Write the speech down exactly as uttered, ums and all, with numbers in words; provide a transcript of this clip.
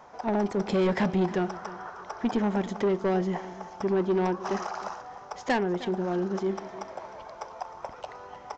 Ah, tanto ok, ho capito. Qui ti fa fare tutte le cose prima di notte. Strano invece un cavallo così.